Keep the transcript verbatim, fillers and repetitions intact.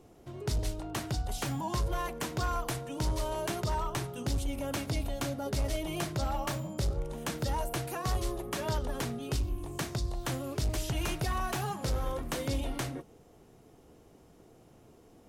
She move like a boss, do what a boss do. She got me thinking about getting involved. That's the kind of girl I need. She got her own thing.